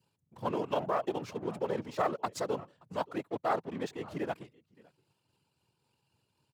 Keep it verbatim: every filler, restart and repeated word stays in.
ঘন লম্বা এবং সবুজ বনের বিশাল আচ্ছাদন নকরিক ও তার পরিবেশকে ঘিরে রাখে।